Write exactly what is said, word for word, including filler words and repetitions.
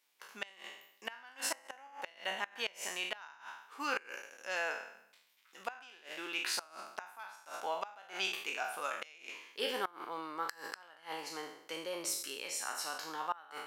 Men när man nu sätter upp den här pjäsen idag, hur, uh, vad ville du liksom ta fasta på? Vad var det viktiga för dig? Även om, om man kan kalla det här liksom en tendenspjäs, alltså att hon har valt ett